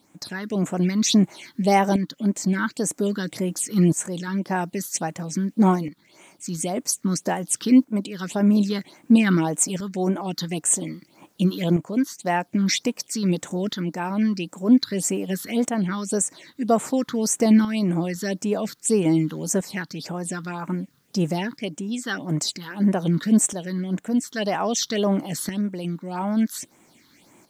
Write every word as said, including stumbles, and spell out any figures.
Vertreibung von Menschen während und nach des Bürgerkriegs in Sri Lanka bis zweitausendneun. Sie selbst musste als Kind mit ihrer Familie mehrmals ihre Wohnorte wechseln. In ihren Kunstwerken stickt sie mit rotem Garn die Grundrisse ihres Elternhauses über Fotos der neuen Häuser, die oft seelenlose Fertighäuser waren. Die Werke dieser und der anderen Künstlerinnen und Künstler der Ausstellung Assembling Grounds